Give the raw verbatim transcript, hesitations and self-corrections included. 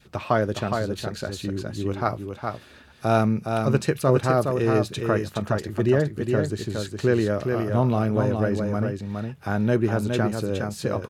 the higher the chances of success you, you would have. You would have. Um, um, other tips I would have I would is have to create is a fantastic, create a fantastic video, video because this because is this clearly, is clearly a, an online way of raising, way money, of raising money, and nobody and has nobody a chance has to, chance sit up